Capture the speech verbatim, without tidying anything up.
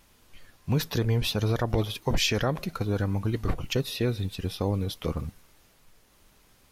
Мы стремимся разработать общие рамки, которые могли бы включать все заинтересованные стороны.